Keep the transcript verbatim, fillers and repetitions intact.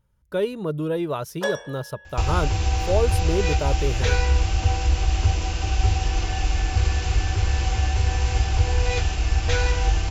कई मदुरईवासी अपना सप्ताहांत फ़ॉल्स में बिताते हैं।